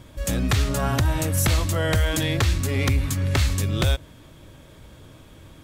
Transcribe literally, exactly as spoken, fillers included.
And the lights are burning me.